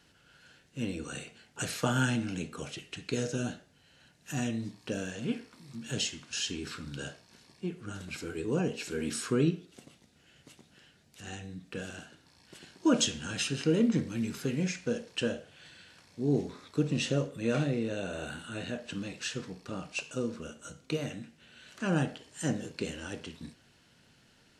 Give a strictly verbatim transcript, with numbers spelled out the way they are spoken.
Anyway, I finally got it together, and uh, it, as you can see from the, it runs very well. It's very free, and uh, well, it's a nice little engine when you finish. But uh, oh, goodness help me, I uh, I had to make several parts over again, and I and again I didn't